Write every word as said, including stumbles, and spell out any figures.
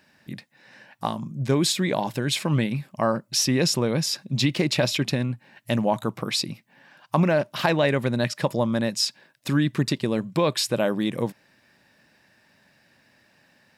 Um, those three authors for me are C S Lewis, G K Chesterton, and Walker Percy. I'm going to highlight over the next couple of minutes three particular books that I read over